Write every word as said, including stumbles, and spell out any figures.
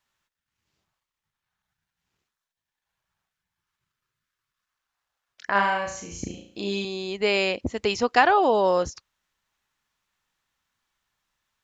Ah, sí, sí. ¿Y de, se te hizo caro o s-